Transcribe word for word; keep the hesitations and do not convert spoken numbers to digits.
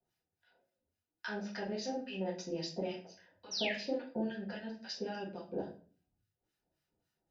Els carrers empinats i estrets ofereixen un encant especial al poble.